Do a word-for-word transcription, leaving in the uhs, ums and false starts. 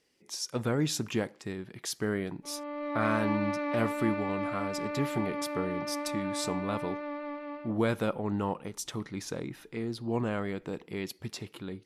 It's a very subjective experience, and everyone has a different experience to some level. Whether or not it's totally safe is one area that is particularly